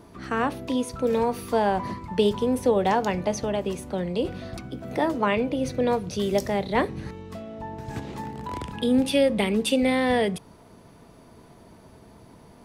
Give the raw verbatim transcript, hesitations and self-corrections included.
Half tea spoon of baking soda, వంట soda తీసుకోండి. ఇంకా వన్ టీ స్పూన్ ఆఫ్ జీలకర్ర, ఇంచ్ దంచిన